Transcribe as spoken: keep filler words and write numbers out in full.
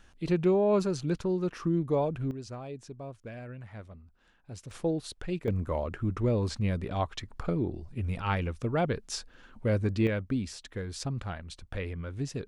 It adores as little the true God who resides above there in heaven as the false pagan god who dwells near the Arctic Pole in the Isle of the Rabbits, where the dear beast goes sometimes to pay him a visit.